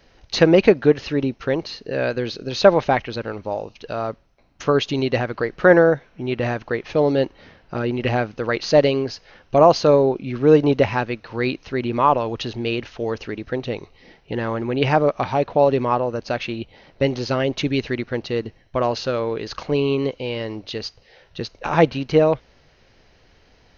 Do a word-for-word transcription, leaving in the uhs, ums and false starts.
To make a good three D print, uh, there's there's several factors that are involved. Uh, first, you need to have a great printer, you need to have great filament, uh, you need to have the right settings, but also you really need to have a great three D model which is made for three D printing. You know, and when you have a, a high quality model that's actually been designed to be three D printed, but also is clean and just just high detail,